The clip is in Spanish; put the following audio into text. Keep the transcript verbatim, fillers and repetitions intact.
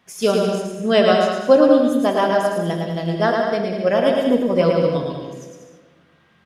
Acciones nuevas fueron instaladas con la finalidad de mejorar el flujo de automóviles.